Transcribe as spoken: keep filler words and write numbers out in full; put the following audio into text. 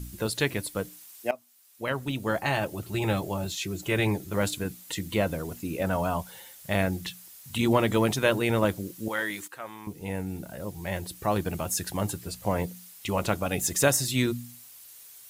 those tickets, but yep. where we were at with Lena was she was getting the rest of it together with the N O L. And do you want to go into that, Lena, like where you've come in? Oh, man, it's probably been about six months at this point. Do you want to talk about any successes you